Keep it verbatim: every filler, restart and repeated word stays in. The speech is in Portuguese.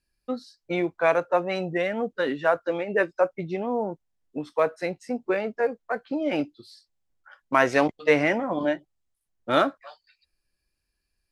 e o cara tá vendendo, já também deve estar tá pedindo uns quatrocentos e cinquenta para quinhentos. Mas é um terrenão, né? Hã?